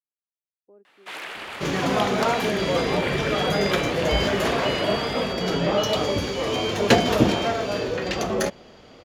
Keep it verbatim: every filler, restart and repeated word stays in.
Porque